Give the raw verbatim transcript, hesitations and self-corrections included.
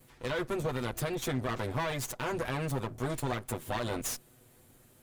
It opens with an attention-grabbing heist and ends with a brutal act of violence.